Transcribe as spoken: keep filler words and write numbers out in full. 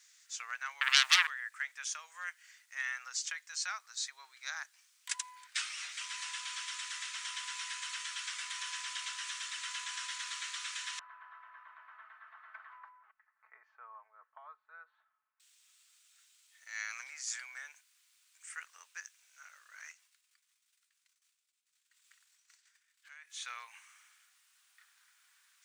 So right now what we're gonna do, we're gonna crank this over and let's check this out. Let's see what we got. Okay, so I'm gonna pause this and let me zoom in for a little bit. Alright. Alright, so